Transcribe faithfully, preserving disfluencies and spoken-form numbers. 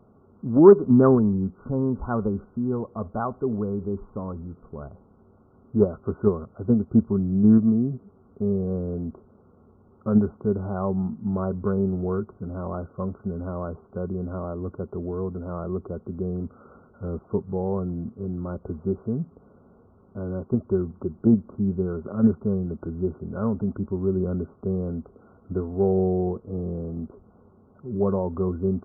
Would knowing you change how they feel about the way they saw you play? Yeah, for sure. I think if people knew me and understood how my brain works and how I function and how I study and how I look at the world and how I look at the game of football and in my position. And I think the the big key there is understanding the position. I don't think people really understand the role and what all goes into